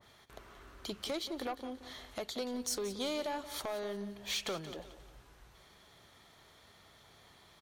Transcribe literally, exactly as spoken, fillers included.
Die Kirchenglocken erklingen zu jeder vollen Stunde.